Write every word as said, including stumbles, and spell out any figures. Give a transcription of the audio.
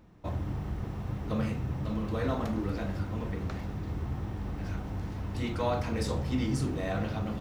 เรามาเห็นเรามาไว้เรามาดูแล้วกันนะครับว่ามันเป็นยังไงนะครับพี่ก็ทำในส่วนที่ดีที่สุดแล้วนะครับ